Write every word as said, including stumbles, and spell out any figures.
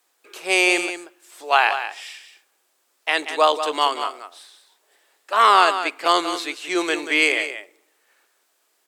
became flesh and dwelt among us. God becomes a human being.